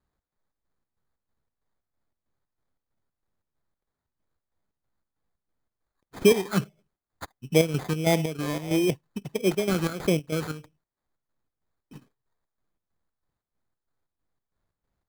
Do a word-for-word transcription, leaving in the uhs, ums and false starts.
Sí, bueno, es un Lamborghini. Es demasiado costoso.